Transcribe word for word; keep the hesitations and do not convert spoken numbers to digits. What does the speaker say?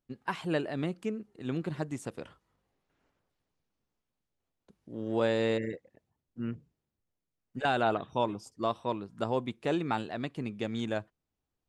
من احلى الاماكن اللي ممكن حد يسافرها. و مم. لا لا لا خالص، لا خالص، ده هو بيتكلم عن الاماكن الجميله.